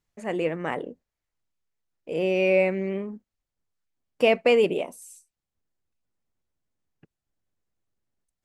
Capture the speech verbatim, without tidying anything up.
salir mal. Em, ¿qué pedirías?